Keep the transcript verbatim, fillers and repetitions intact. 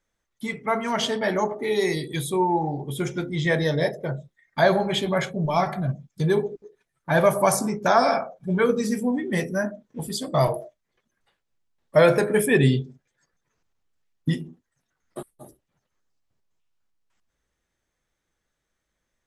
Que para mim eu achei melhor porque eu sou, eu sou estudante de engenharia elétrica, aí eu vou mexer mais com máquina, entendeu? Aí vai facilitar o meu desenvolvimento, né? Profissional. Aí eu até preferi. E